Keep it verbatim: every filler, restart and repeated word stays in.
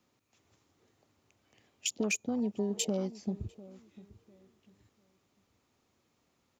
что что не получается